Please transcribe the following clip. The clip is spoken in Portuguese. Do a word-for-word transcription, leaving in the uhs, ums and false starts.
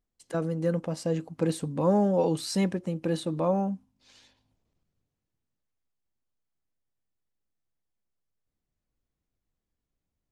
Tá vendendo passagem com preço bom ou sempre tem preço bom?